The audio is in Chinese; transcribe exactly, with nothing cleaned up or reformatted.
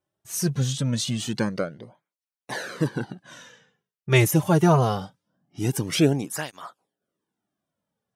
字不是这么信誓旦旦的。每次坏掉了，也总是有你在嘛。